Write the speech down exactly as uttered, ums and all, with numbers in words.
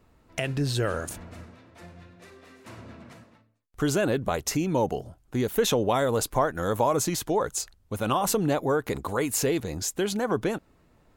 and deserve. Presented by T-Mobile, the official wireless partner of Odyssey Sports. With an awesome network and great savings, there's never been